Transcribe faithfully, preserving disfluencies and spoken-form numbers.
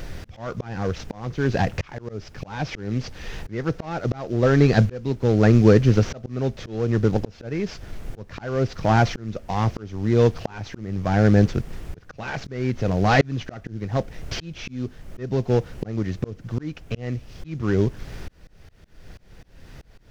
part by our sponsors at Kairos Classrooms. Have you ever thought about learning a biblical language as a supplemental tool in your biblical studies? Well, Kairos Classrooms offers real classroom environments with, with classmates and a live instructor who can help teach you biblical languages, both Greek and Hebrew.